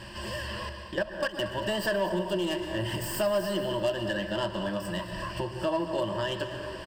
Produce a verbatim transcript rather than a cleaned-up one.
やっぱりね、ポテンシャルは本当にね、えー、凄まじいものがあるんじゃないかなと思いますね。特化番号の範囲と